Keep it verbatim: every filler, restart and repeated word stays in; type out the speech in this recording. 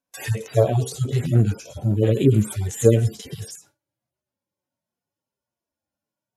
Aspekt ja ausdrücklich angesprochen, der ebenfalls sehr wichtig ist.